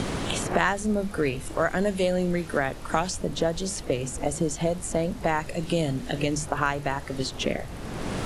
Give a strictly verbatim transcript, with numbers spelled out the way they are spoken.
A spasm of grief or unavailing regret crossed the judge's face as his head sank back again against the high back of his chair.